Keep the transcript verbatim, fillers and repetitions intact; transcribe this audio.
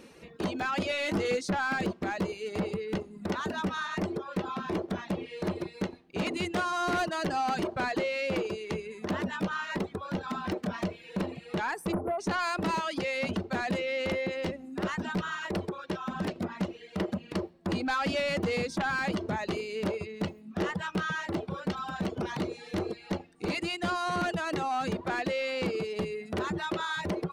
I marié déjà, il parlait. Il dit non, non, non, il parlait. Quand il déjà marié, il parlait. Il marié déjà, il parlait. Il dit non, non, non, il parlait.